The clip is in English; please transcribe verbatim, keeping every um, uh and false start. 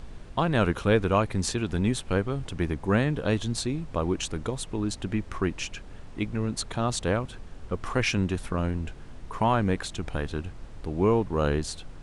I now declare that I consider the newspaper to be the grand agency by which the gospel is to be preached, ignorance cast out, oppression dethroned, crime extirpated, the world raised,